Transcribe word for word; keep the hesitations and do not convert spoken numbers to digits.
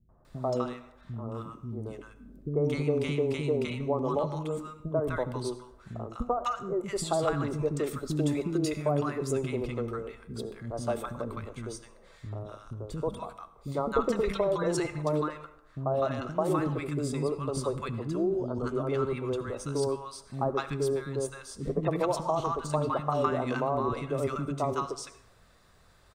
time, um, you know, game, game, game, game, won a lot of them, very possible. Um, but it's just highlighting the difference between the two claims that Game King and Proneo experience. I find that quite interesting uh, to talk about. Now, typically players aiming to climb higher and find weaknesses will at some point hit a wall and they'll be unable to raise their scores. I've experienced this. It becomes a lot harder to climb the higher you Anomar if you've got over two thousand.